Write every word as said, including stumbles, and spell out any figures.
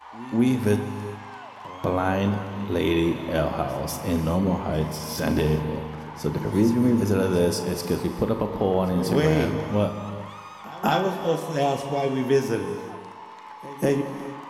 Vivid Blind Lady Ale House in Normal Heights, San Diego. So the reason we visited this is because we put up a poll on Instagram. Wait. What? I was supposed to ask why we visited. Hey,